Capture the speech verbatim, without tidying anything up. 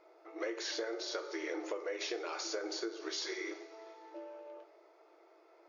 make sense of the information our senses receive?